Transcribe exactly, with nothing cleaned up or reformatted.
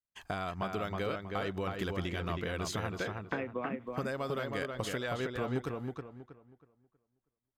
මදුරංග අයිබෝන් කියලා පිළිගන්නවා අපේ වැඩසටහනට. හොඳයි මදුරංග ඔස්ට්‍රේලියාවේ ප්‍රමුඛ